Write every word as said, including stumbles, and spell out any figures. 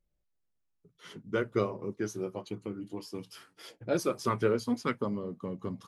D'accord, OK, ça n'appartient pas à Microsoft. Ah ça c'est intéressant ça comme, heu, comme comme